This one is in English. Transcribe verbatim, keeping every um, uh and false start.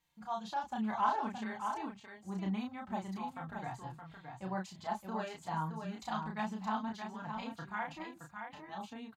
Call the shots on your auto insurance, auto insurance with the Name Your Price tool from Progressive. It works just the way it sounds. You tell Progressive how much you want to pay for car insurance, and they'll show you